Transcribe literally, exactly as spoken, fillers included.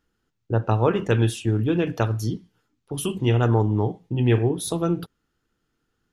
La parole est à Monsieur Lionel Tardy, pour soutenir l'amendement numéro cent vingt-trois.